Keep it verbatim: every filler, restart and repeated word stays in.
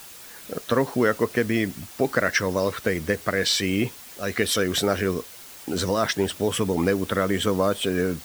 trochu ako keby pokračoval v tej depresii, aj keď sa ju snažil zvláštnym spôsobom neutralizovať